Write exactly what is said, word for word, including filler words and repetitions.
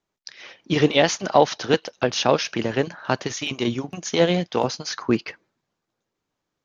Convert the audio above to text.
Ihren ersten Auftritt als Schauspielerin hatte sie in der Jugendserie "Dawson's Creek".